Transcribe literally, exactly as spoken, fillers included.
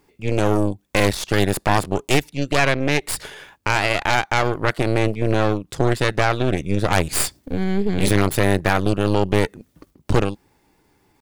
you know, as straight as possible. If you got a mix, I, I, I would recommend, you know, Tori said dilute it. Use ice. Mm-hmm. You see what I'm saying? Dilute it a little bit. Put a